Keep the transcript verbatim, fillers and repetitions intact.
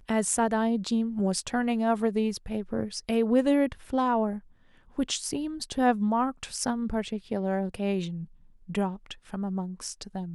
As Sadaijin was turning over these papers, a withered flower, which seems to have marked some particular occasion, dropped from amongst them.